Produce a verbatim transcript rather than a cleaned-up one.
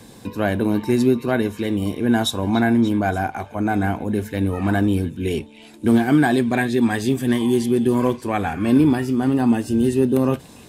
tura donc clés B trois de fleni e bena soro manani min bala akona na o de fleni o manani e blé donc amna aller brancher machine fena U S B deux point trois là mais ni machine maminga machine U S B deux point